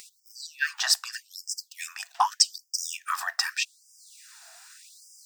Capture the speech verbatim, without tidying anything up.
You'll just be the ones to bring the ultimate day of redemption.